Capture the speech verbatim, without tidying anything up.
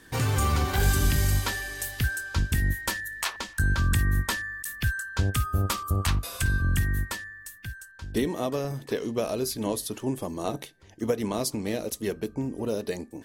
Dem aber, der über alles hinaus zu tun vermag, über die Maßen mehr, als wir bitten oder erdenken.